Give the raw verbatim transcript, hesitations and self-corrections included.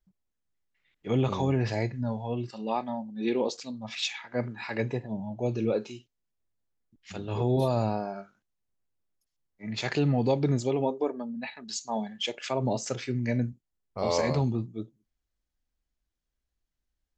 يقول لك هو مم. اللي ساعدنا وهو اللي طلعنا، ومن غيره اصلا ما فيش حاجه من الحاجات دي هتبقى موجوده دلوقتي. فاللي هو بالظبط. يعني شكل الموضوع بالنسبه لهم اكبر من ان احنا بنسمعه، يعني شكل فعلا مؤثر فيهم جامد او اه. ساعدهم ب- ب-